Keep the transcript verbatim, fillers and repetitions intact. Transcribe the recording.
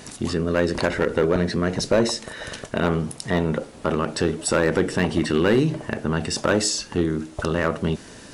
using the laser cutter at the Wellington Makerspace. Um, and I'd like to say a big thank you to Lee at the Makerspace, who allowed me